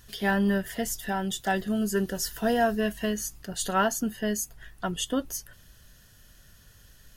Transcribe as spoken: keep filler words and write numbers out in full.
Wiederkehrende Festveranstaltungen sind das Feuerwehrfest, das Straßenfest am Stutz